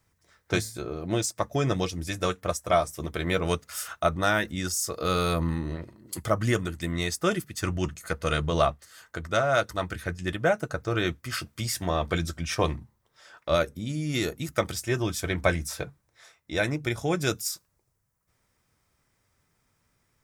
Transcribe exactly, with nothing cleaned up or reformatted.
То есть мы спокойно можем здесь давать пространство. Например, вот одна из эм, проблемных для меня историй в Петербурге, которая была, когда к нам приходили ребята, которые пишут письма политзаключенным, и их там преследовала все время полиция. И они приходят...